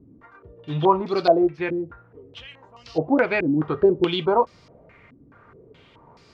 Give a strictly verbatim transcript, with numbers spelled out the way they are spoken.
un buon libro da leggere, oppure avere molto tempo libero